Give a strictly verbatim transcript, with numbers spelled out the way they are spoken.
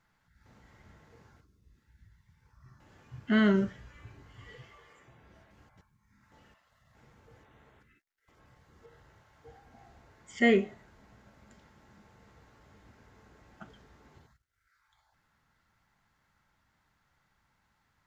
Hum, sei.